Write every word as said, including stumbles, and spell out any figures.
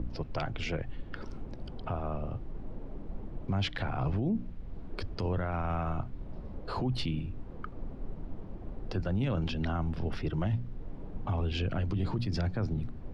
to tak, že uh, máš kávu, ktorá chutí teda nie len, že nám vo firme, ale že aj bude chutiť zákazník.